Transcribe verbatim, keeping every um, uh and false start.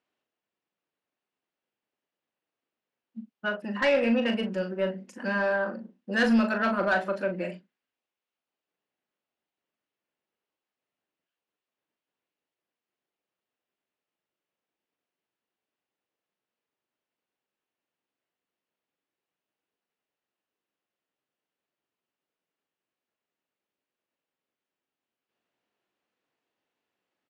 فكانت حاجة جميلة جدًا بجد، أنا لازم أجرّبها بقى الفترة الجاية.